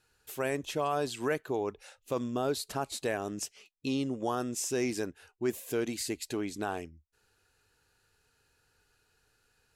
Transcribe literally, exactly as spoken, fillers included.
franchise record for most touchdowns in one season with thirty-six to his name.